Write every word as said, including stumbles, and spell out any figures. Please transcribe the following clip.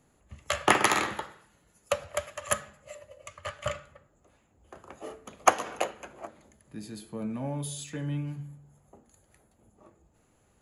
This is for nose trimming.